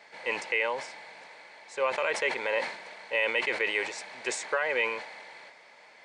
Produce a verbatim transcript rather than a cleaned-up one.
entails. So I thought I'd take a minute and make a video just describing